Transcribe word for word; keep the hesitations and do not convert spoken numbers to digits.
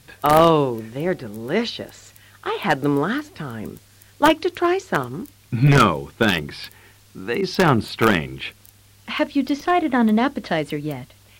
Oh, they're delicious. I had them last time. Like to try some? No, thanks. They sound strange. Have you decided on an appetizer yet?